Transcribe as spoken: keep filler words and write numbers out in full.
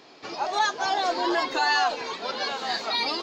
Abu akala mun kaya.